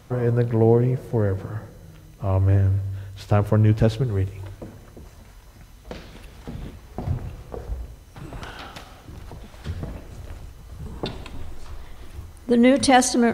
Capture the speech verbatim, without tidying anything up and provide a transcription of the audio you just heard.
and the glory forever. Amen. It's time for a New Testament reading. The New Testament